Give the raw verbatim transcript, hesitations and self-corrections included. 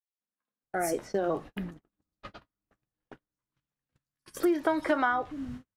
All right, so please don't come out.